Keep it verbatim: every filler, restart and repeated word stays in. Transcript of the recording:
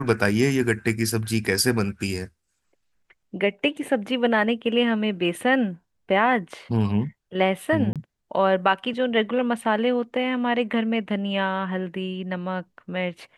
बताइए ये गट्टे की सब्जी कैसे बनती है। गट्टे की सब्जी बनाने के लिए हमें बेसन, प्याज, हम्म। लहसुन हम्म। और बाकी जो रेगुलर मसाले होते हैं हमारे घर में, धनिया, हल्दी, नमक, मिर्च,